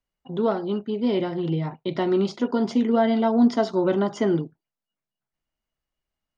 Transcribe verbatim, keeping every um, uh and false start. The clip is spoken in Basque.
Du aginpide eragilea, eta Ministro Kontseiluaren laguntzaz gobernatzen du.